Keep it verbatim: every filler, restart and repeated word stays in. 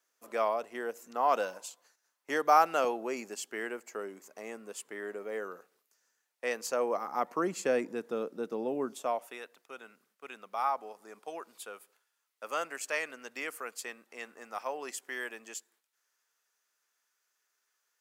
of God heareth not us. Hereby know we the spirit of truth and the spirit of error. And so I appreciate that the that the Lord saw fit to put in put in the Bible the importance of of understanding the difference in, in, in the Holy Spirit and just